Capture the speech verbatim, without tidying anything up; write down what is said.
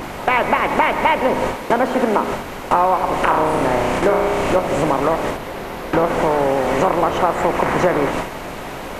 بعد بعد بعد بعد لا ماشي تما. ها واحد القارون لوح لوح الزمر لوح لوح وزر لاشاص وكب جريد